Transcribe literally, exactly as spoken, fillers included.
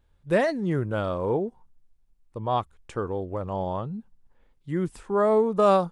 Then, you know," the Mock Turtle went on, "you throw the